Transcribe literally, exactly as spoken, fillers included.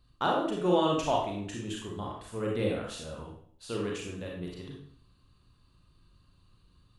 "I want to go on talking to Miss Grammont for a day or so," Sir Richmond admitted.